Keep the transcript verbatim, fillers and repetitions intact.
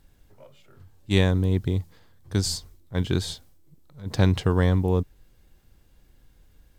That's true. Yeah, maybe. Because I just I tend to ramble.